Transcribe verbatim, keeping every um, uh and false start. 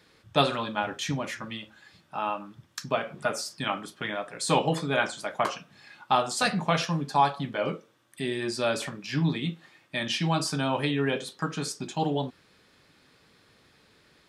doesn't really matter too much for me. Um, but that's, you know, I'm just putting it out there. So hopefully that answers that question. Uh, the second question we'll be talking about is, uh, is from Julie, and she wants to know, hey Yuri, I just purchased the Total One